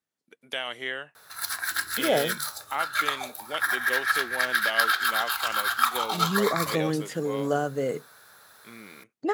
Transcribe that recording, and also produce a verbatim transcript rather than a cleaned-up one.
down here. Yeah. And I've been wanting to go to one, but I was, you know, I was trying to go with You are going to well. love it. Mm. Not